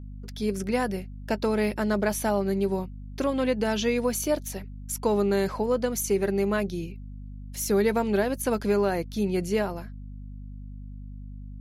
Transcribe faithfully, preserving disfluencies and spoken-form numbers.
Такие взгляды, которые она бросала на него, тронули даже его сердце, скованное холодом северной магии. «Все ли вам нравится в Аквилае, Кинья Диала?»